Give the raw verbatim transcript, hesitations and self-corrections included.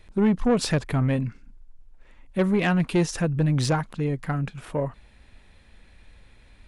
The reports had come in. Every anarchist had been exactly accounted for.